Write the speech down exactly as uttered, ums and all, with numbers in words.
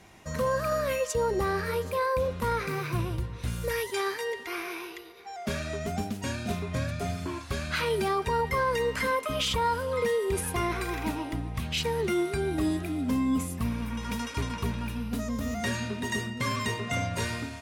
歌儿就那样白，那样白，还要我往他的手里塞，手里塞。